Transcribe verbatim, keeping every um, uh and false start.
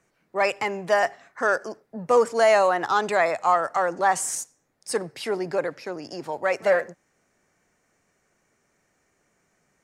right? And the her both Leo and Andre are are less sort of purely good or purely evil, right? They're